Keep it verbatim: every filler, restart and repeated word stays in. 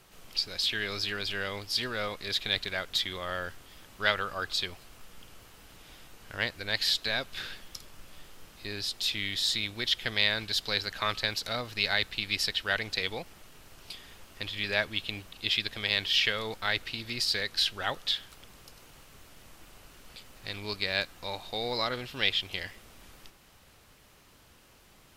So that serial zero zero zero is connected out to our router R two. Alright, the next step is to see which command displays the contents of the I P v six routing table. And to do that, we can issue the command show I P v six route, and we'll get a whole lot of information here.